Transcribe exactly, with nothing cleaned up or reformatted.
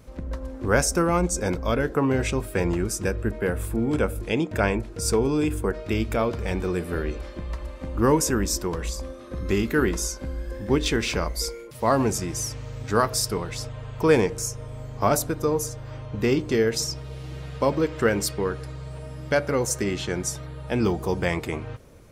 Restaurants and other commercial venues that prepare food of any kind solely for takeout and delivery. Grocery stores, bakeries, butcher shops, pharmacies, drugstores, clinics, hospitals, daycares, public transport, petrol stations, and local banking.